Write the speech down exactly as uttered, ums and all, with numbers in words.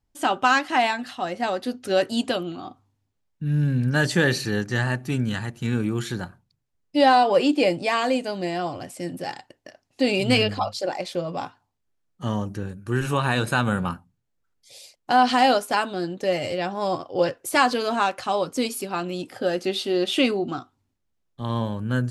小八开阳考一下，我就得一等了。嗯，那确实，这还对你还挺有优势的。对啊，我一点压力都没有了。现在对于那个考嗯，试来说吧，哦，对，不是说还有三门儿吗？呃，还有三门，对。然后我下周的话考我最喜欢的一科就是税务嘛。哦，那